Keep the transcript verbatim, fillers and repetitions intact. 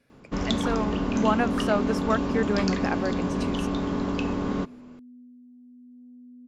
And so one of so this work you're doing with the Everett Institute